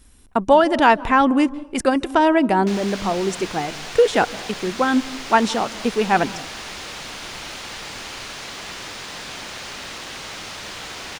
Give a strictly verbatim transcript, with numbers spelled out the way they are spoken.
A boy that I have palled with is going to fire a gun when the poll is declared. Two shots if we've won, one shot if we haven't.